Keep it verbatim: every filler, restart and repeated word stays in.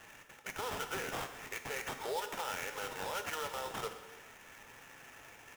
Because of this, it takes more time and larger amounts of